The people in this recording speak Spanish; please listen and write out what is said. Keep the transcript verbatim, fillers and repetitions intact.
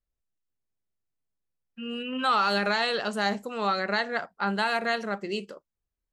No, agarrar el, o sea, es como agarrar, anda a agarrar el rapidito.